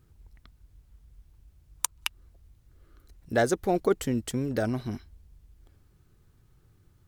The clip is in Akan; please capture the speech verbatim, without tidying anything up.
Dadepɔnkɔ tuntum da noho.